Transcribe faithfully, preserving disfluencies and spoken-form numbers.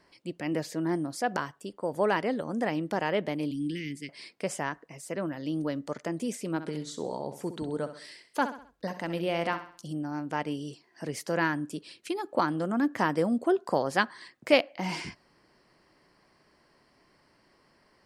di prendersi un anno sabbatico, volare a Londra e imparare bene l'inglese, che sa essere una lingua importantissima per il suo futuro. Fa la cameriera in vari ristoranti, fino a quando non accade un qualcosa che... Eh,